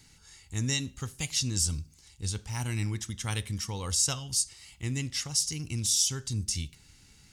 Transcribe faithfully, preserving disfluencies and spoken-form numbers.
And then perfectionism is a pattern in which we try to control ourselves, and then trusting in certainty.